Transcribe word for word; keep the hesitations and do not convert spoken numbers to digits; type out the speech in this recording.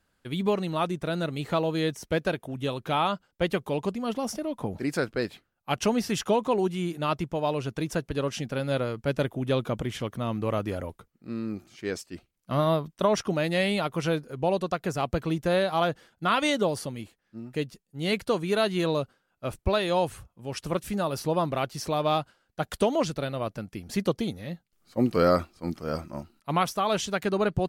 Výborný mladý tréner Michaloviec Peter Kúdelka. Peťo, koľko ty máš vlastne rokov? tridsaťpäť. A čo myslíš, koľko ľudí natipovalo, že tridsaťpäťročný tréner Peter Kúdelka prišiel k nám do Rádia Rock? Mm, šiesti. Uh, trošku menej, akože bolo to také zapeklité, ale naviedol som ich. Mm. Keď niekto vyradil v play-off vo štvrťfinále Slovan Bratislava, tak kto môže trénovať ten tým? Si to ty, nie? Som to ja, som to ja, no. A máš stále ešte také dobré pocity